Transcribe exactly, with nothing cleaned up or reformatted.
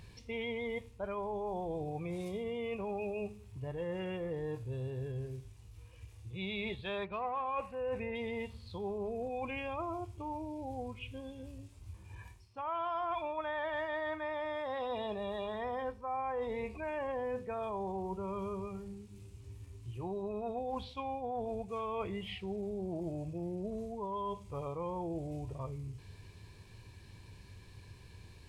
Sti prominu dreve Liże godewit sulia tuszy Saule mene zaignet gauder Jusuga ishumu aparodai